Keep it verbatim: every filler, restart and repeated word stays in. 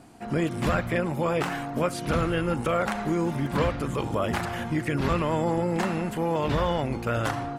Made black and white, what's done in the dark will be brought to the light. You can run on for a long time.